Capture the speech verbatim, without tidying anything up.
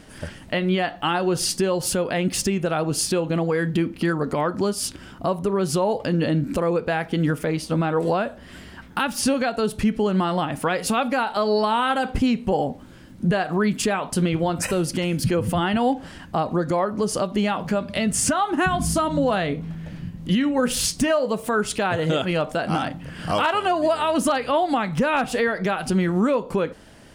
And yet I was still so angsty that I was still going to wear Duke gear regardless of the result and, and throw it back in your face no matter what. I've still got those people in my life, right? So I've got a lot of people that reach out to me once those games go final, uh, regardless of the outcome. And somehow, some way, you were still the first guy to hit me up that night. I don't know what. I was like, oh my gosh, Eric got to me real quick.